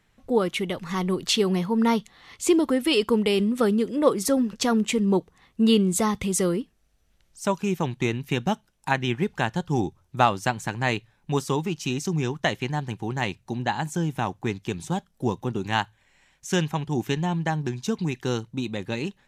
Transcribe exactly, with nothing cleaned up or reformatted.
của Chuyển động Hà Nội chiều ngày hôm nay. Xin mời quý vị cùng đến với những nội dung trong chuyên mục Nhìn ra thế giới. Sau khi phòng tuyến phía Bắc Adi Rivka thất thủ vào rạng sáng nay, một số vị trí xung yếu tại phía nam thành phố này cũng đã rơi vào quyền kiểm soát của quân đội Nga. Sườn phòng thủ phía nam đang đứng trước nguy cơ bị bẻ gãy